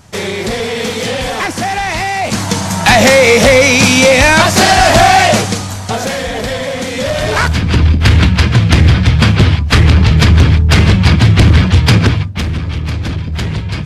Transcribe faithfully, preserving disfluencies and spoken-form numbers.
Hey, hey, yeah. I said a hey. A hey, hey, yeah. I said a hey. I said hey, yeah.